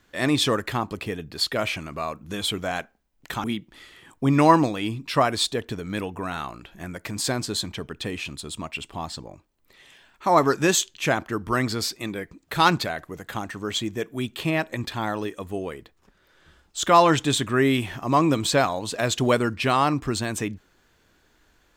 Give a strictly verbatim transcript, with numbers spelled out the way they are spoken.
any sort of complicated discussion about this or that. We, we normally try to stick to the middle ground and the consensus interpretations as much as possible. However, this chapter brings us into contact with a controversy that we can't entirely avoid. Scholars disagree among themselves as to whether John presents a